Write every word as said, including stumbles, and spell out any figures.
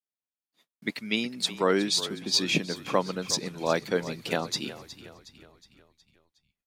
McMeans rose to a position of prominence in Lycoming County.